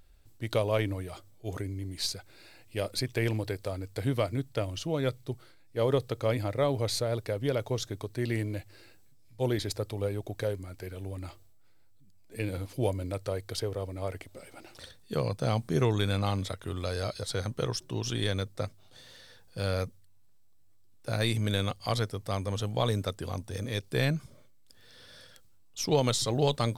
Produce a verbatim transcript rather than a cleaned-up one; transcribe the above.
pikalainoja uhrin nimissä. Ja sitten ilmoitetaan, että hyvä, nyt tämä on suojattu ja odottakaa ihan rauhassa, älkää vielä koskeko tiliinne. Poliisista tulee joku käymään teidän luona huomenna tai seuraavana arkipäivänä. Joo, tämä on pirullinen ansa kyllä ja, ja sehän perustuu siihen, että ää, tämä ihminen asetetaan tämmöisen valintatilanteen eteen. Suomessa luotan,